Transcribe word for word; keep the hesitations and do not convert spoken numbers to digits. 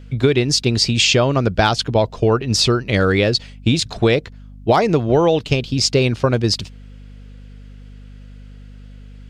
good instincts he's shown on the basketball court in certain areas. He's quick. Why in the world can't he stay in front of his defense?